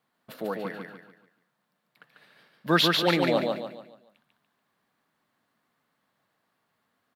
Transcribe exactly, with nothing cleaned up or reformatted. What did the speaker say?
for here. Verse twenty-one.